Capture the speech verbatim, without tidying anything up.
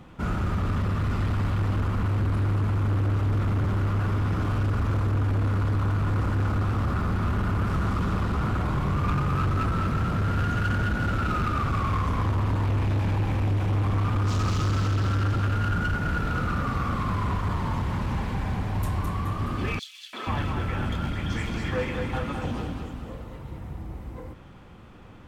Train and the